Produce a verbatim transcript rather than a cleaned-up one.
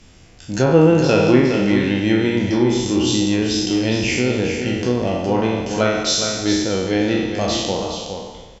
Governments are going to be reviewing those procedures to ensure that people are boarding flights with a valid passport.